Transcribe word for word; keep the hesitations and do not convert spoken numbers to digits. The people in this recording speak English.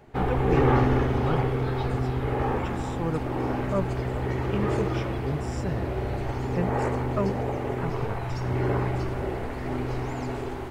Just sort of, of infiltrate and sand, and, oh, how could I tell you?